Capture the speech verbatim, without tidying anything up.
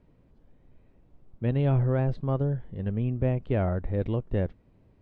Many a harassed mother in a mean backyard had looked at